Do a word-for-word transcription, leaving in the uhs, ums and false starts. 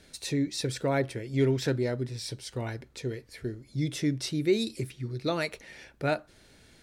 to subscribe to it. You'll also be able to subscribe to it through YouTube T V if you would like, but